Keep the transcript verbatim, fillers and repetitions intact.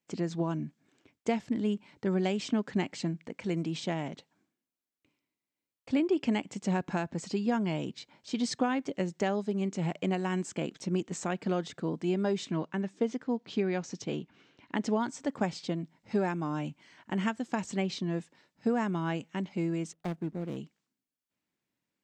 acted as one. Definitely the relational connection that Kalindi shared. Kalindi connected to her purpose at a young age. She described it as delving into her inner landscape to meet the psychological, the emotional and the physical curiosity, and to answer the question, who am I? And have the fascination of who am I and who is everybody?